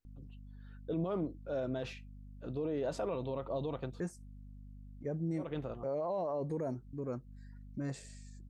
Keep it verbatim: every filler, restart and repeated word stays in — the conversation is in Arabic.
المهم آه ماشي. دوري اسال ولا دورك؟ اه دورك انت. اسم يا ابني. دورك انت. اه اه دور انا دور انا ماشي.